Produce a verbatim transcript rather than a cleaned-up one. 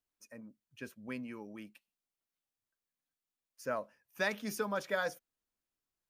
and just win you a week. So thank you so much, guys.